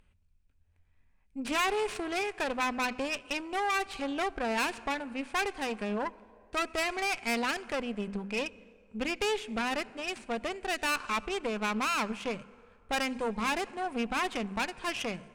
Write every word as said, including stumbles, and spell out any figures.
જ્યારે સુલેહ કરવા માટે એમનો આ છેલ્લો પ્રયાસ પણ વિફળ થઈ ગયો તો તેમણે એલાન કરી દીધું કે બ્રિટિશ ભારતને સ્વતંત્રતા આપી દેવામાં આવશે, પરંતુ ભારતનું વિભાજન પણ થશે.